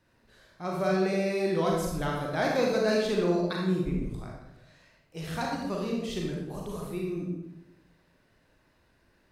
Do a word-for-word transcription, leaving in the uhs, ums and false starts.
אבל לא אצלה ודאי, וודאי שלא אני במיוחד. אחד הדברים שמאוד אוהבים